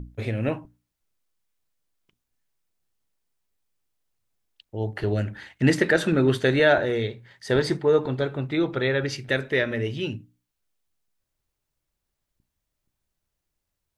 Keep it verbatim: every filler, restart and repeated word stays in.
Imagino, ¿no? Oh, qué bueno. En este caso me gustaría eh, saber si puedo contar contigo para ir a visitarte a Medellín.